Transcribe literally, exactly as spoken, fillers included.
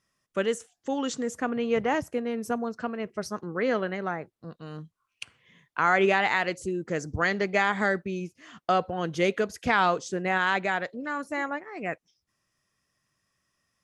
for this foolishness coming in your desk, and then someone's coming in for something real and they like, mm-mm. I already got an attitude because Brenda got herpes up on Jacob's couch. So now I got it. You know what I'm saying? Like, I ain't got.